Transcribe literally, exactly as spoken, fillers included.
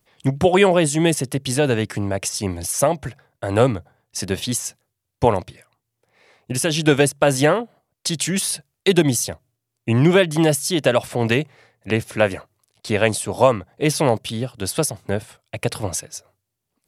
Nous pourrions résumer cet épisode avec une maxime simple, un homme, c'est deux fils pour l'Empire. Il s'agit de Vespasien, Titus et Domitien. Une nouvelle dynastie est alors fondée, les Flaviens, qui règnent sur Rome et son empire de soixante-neuf à quatre-vingt-seize.